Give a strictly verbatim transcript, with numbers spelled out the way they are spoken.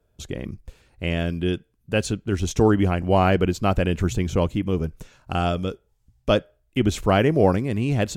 game. And it, that's a, there's a story behind why, but it's not that interesting, so I'll keep moving. Um, but it was Friday morning, and he had